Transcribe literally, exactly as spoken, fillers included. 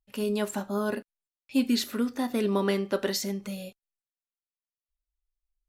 pequeño favor y disfruta del momento presente.